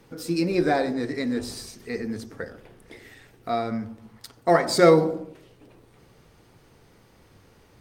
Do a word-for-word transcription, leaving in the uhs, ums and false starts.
I don't see any of that in, the, in this in this prayer. Um, all right, so